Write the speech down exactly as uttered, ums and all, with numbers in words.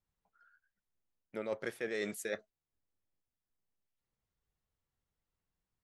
Non ho preferenze.